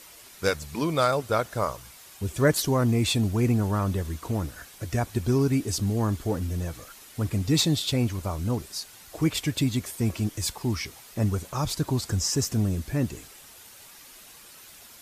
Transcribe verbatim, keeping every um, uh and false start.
That's Blue Nile dot com. With threats to our nation waiting around every corner, adaptability is more important than ever. When conditions change without notice, quick strategic thinking is crucial. And with obstacles consistently impending,